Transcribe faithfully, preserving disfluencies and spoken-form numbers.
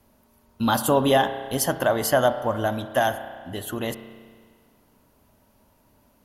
Masovia es atravesada por la mitad de sureste.